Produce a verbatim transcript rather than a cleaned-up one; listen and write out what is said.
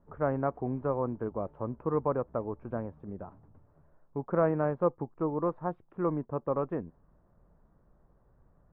우크라이나 공작원들과 전투를 벌였다고 주장했습니다. 우크라이나에서 북쪽으로 사십 킬로미터 떨어진